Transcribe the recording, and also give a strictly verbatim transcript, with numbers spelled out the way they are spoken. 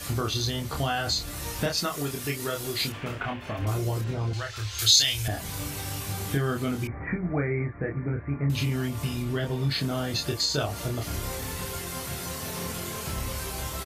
versus in class. That's not where the big revolution is going to come from. I want to be on record for saying that. There are going to be two ways that you're going to see engineering be revolutionized itself. And the